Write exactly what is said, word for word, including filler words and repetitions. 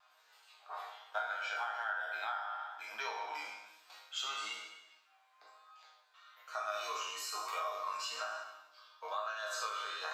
啊，版本是 二十二点零二 零六五零，升级。看看又是一次无聊的更新了，我帮大家测试一下。